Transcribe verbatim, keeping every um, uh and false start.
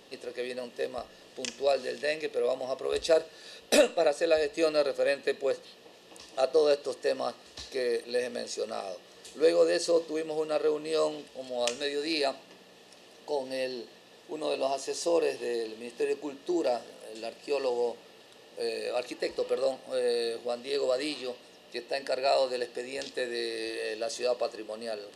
Mientras que viene un tema puntual del dengue, pero vamos a aprovechar para hacer las gestiones referentes pues, a todos estos temas que les he mencionado. Luego de eso tuvimos una reunión como al mediodía con el, uno de los asesores del Ministerio de Cultura, el arqueólogo, eh, arquitecto, perdón, eh, Juan Diego Vadillo, que está encargado del expediente de la ciudad patrimonial.